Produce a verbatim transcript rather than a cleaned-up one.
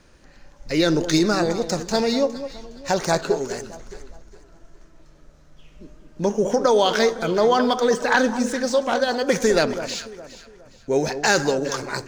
ayaanu qiimaha lagu tartamayo halka ka ogaan markuu ku dhawaaqay anna waan maqlay isticraabkiisa ka soo baxday anna dhigtayda maqashay waa wax aad loogu qancay